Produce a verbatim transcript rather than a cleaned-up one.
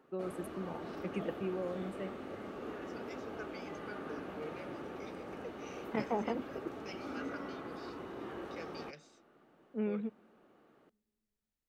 es como equitativo, no sé. Eso, eso también es parte del problema, que casi siempre tengo más amigos que amigas. Por,